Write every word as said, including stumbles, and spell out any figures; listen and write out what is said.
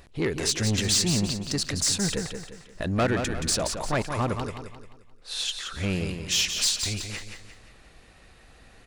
Here the stranger seemed disconcerted, and muttered to himself quite audibly, "Strange mistake.